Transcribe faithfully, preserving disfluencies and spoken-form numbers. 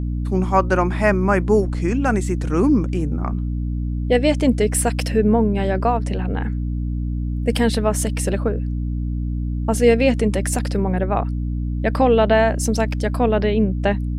Hon hade dem hemma i bokhyllan i sitt rum innan. Jag vet inte exakt hur många jag gav till henne. Det kanske var sex eller sju. Alltså jag vet inte exakt hur många det var. Jag kollade, som sagt, jag kollade inte.